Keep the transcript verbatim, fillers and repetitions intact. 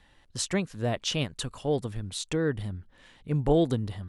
The strength of that chant took hold of him, stirred him, emboldened him.